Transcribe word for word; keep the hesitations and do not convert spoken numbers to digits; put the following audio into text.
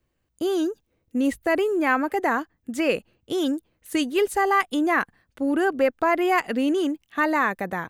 ᱤᱧ ᱱᱤᱥᱛᱟᱹᱨᱤᱧ ᱧᱟᱢ ᱟᱠᱟᱫᱟ ᱡᱮ ᱤᱧ ᱥᱤᱜᱤᱞ ᱥᱟᱞᱟᱜ ᱤᱧᱟᱹᱜ ᱯᱩᱨᱟᱹ ᱵᱮᱯᱟᱨ ᱨᱮᱭᱟᱜ ᱨᱤᱱᱤᱧ ᱦᱟᱞᱟ ᱟᱠᱟᱫᱟ ᱾